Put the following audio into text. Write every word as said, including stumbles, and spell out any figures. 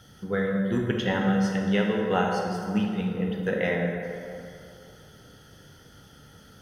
wearing blue pajamas and yellow glasses leaping into the air.